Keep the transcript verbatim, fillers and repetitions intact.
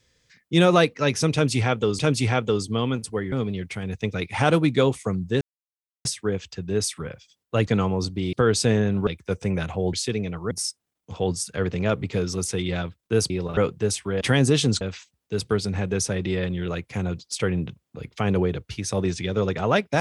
You know, like, like sometimes you have those, times you have those moments where you're and you're trying to think like, how do we go from this riff to this riff? Like can almost be person, like the thing that holds sitting in a riff holds everything up, because let's say you have this, you wrote this riff, transitions, if this person had this idea and you're like kind of starting to like find a way to piece all these together. Like, I like that.